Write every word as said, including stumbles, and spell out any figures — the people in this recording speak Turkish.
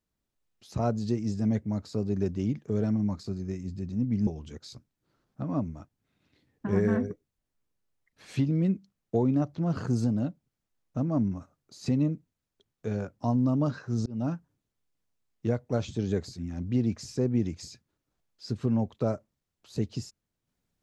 sadece izlemek maksadıyla değil, öğrenme maksadıyla izlediğini biliyor olacaksın. Tamam mı? Hı Ee, hı. Filmin oynatma hızını, tamam mı, senin e, anlama hızına yaklaştıracaksın. Yani bir x ise bir x, sıfır nokta sekiz